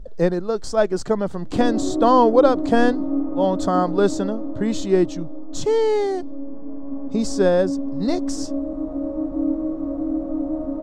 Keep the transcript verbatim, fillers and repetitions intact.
And it looks like it's coming from Ken Stone. What up, Ken? Long time listener. Appreciate you. Cheer. He says, Knicks